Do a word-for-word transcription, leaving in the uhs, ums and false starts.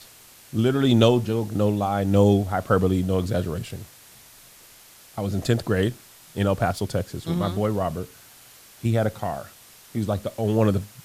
Literally no joke, no lie, no hyperbole, no exaggeration. I was in tenth grade in El Paso, Texas with mm-hmm. my boy Robert. He had a car. He was like the one of the